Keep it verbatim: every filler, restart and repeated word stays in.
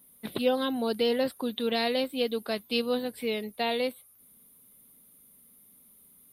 a modelos culturales y educativos occidentales